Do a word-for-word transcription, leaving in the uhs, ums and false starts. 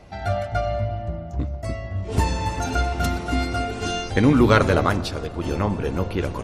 En un lugar de la Mancha de cuyo nombre no quiero acordar.